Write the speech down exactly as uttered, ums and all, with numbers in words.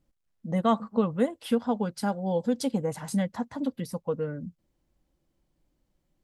내가 그걸 왜 기억하고 있지 하고 솔직히 내 자신을 탓한 적도 있었거든.